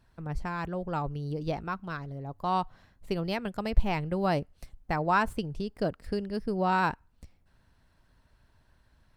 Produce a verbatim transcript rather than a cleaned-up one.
ธรรมชาติโลกเรามีเยอะแยะมากมายเลยแล้วก็สิ่งเหล่านี้มันก็ไม่แพงด้วยแต่ว่าสิ่งที่เกิดขึ้นก็คือว่า